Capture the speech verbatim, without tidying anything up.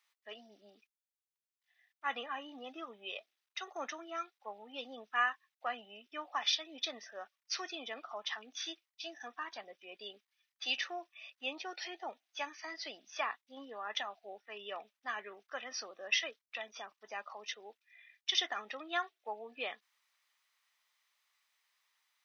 的意义。二零二一年六月，中共中央、国务院印发《关于优化生育政策，促进人口长期均衡发展的决定》，提出研究推动将三岁以下婴幼儿照护费用纳入个人所得税专项附加扣除。这是党中央、国务院